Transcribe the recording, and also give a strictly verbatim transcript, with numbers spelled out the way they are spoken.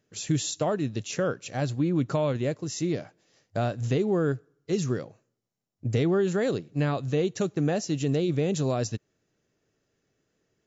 who started the church, as we would call her, the ecclesia, uh, they were Israel. They were Israeli. Now, they took the message and they evangelized the